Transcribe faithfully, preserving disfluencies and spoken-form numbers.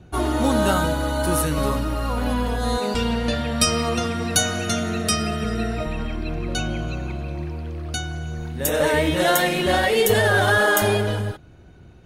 Bundan tu zindon. La ilaha illa